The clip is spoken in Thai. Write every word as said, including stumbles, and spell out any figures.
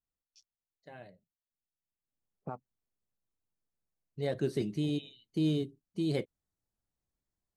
ใช่ครับเนี่ยคือสิ่งที่ที่ที่เหตุ